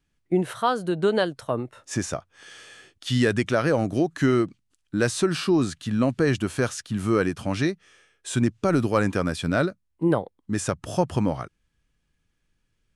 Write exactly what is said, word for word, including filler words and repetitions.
Une phrase de Donald Trump. C'est ça. Qui a déclaré en gros que la seule chose qui l'empêche de faire ce qu'il veut à l'étranger, ce n'est pas le droit à l'international, non, mais sa propre morale.